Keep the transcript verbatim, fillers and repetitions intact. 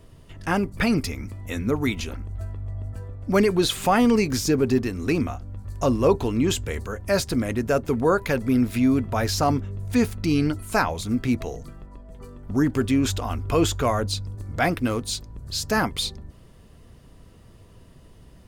and painting in the region. When it was finally exhibited in Lima, a local newspaper estimated that the work had been viewed by some fifteen thousand people, reproduced on postcards, banknotes, stamps.